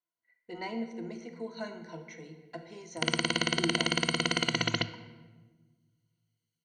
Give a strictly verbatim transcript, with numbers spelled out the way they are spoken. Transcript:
The name of the mythical home country appears as Ula.